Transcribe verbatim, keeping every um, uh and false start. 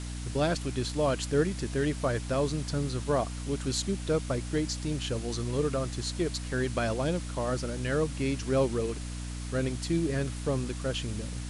The blast would dislodge thirty to thirty-five thousand tons of rock, which was scooped up by great steam shovels and loaded onto skips carried by a line of cars on a narrow gauge railroad running to and from the crushing mill.